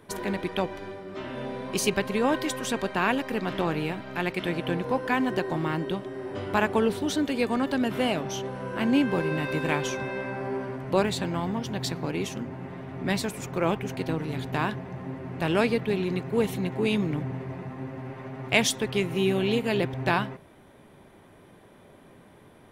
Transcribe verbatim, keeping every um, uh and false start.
επί τόπου. Οι συμπατριώτες τους από τα άλλα κρεματόρια, αλλά και το γειτονικό Κάναντα Κομάντο, παρακολουθούσαν τα γεγονότα με δέος, ανήμποροι να αντιδράσουν. Μπόρεσαν όμως να ξεχωρίσουν, μέσα στους κρότους και τα ουρλιαχτά, τα λόγια του ελληνικού εθνικού ύμνου. Έστω και δύο λίγα λεπτά